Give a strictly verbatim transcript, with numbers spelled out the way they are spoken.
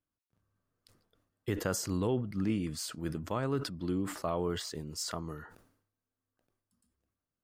It has lobed leaves with violet-blue flowers in summer.